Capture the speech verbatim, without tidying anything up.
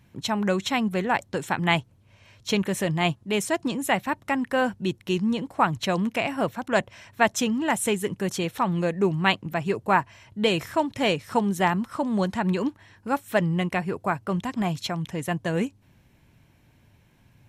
trong đấu tranh với loại tội phạm này. Trên cơ sở này, đề xuất những giải pháp căn cơ bịt kín những khoảng trống kẽ hở pháp luật và chính là xây dựng cơ chế phòng ngừa đủ mạnh và hiệu quả để không thể, không dám, không muốn tham nhũng, góp phần nâng cao hiệu quả công tác này trong thời gian tới.